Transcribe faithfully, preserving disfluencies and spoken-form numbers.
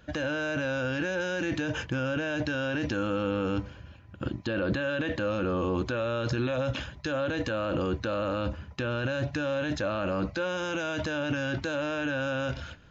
da da da da da da da da da. Da da da da da da da da da da da da da da da da da da da da da.